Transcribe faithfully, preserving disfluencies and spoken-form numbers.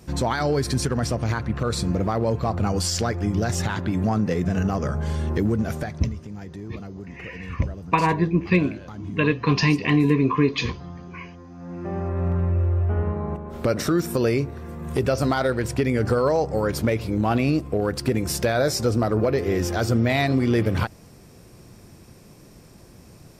So I always consider myself a happy person, but if I woke up and I was slightly less happy one day than another, it wouldn't affect anything I do, and I wouldn't put any relevance. But I didn't think that it contained any living creature. But truthfully, it doesn't matter if it's getting a girl, or it's making money, or it's getting status. It doesn't matter what it is. As a man, we live in